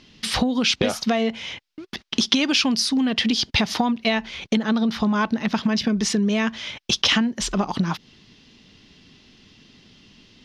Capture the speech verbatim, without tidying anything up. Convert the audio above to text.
euphorisch bist, ja. weil ich gebe schon zu, natürlich performt er in anderen Formaten einfach manchmal ein bisschen mehr. Ich kann es aber auch nachvollziehen.